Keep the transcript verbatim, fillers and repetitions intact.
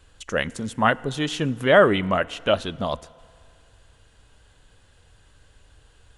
Strengthens my position very much, does it not?